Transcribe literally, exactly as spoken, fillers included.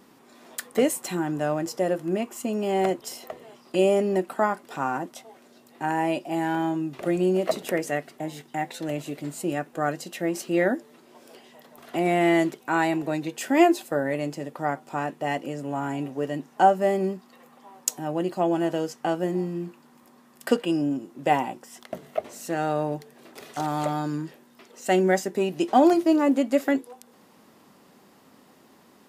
This time, though, instead of mixing it in the crock pot, I am bringing it to Trace. As, actually, as you can see, I've brought it to Trace here. And I am going to transfer it into the crock pot that is lined with an oven, uh, what do you call one of those oven cooking bags. So, um, same recipe. The only thing I did different